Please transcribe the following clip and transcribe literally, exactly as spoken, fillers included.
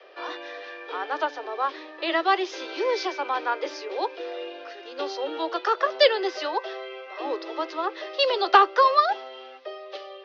あ、あなた様は選ばれし勇者様なんですよ。国の存亡がかかってるんですよ。魔王討伐は？姫の奪還は？